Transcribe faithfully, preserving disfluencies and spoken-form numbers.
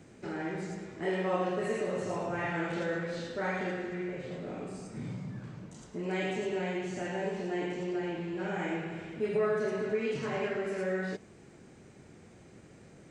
Times and involved in physical assault by a hunter, which fractured three facial bones. In nineteen ninety-seven to nineteen ninety-nine, he worked in three tiger reserves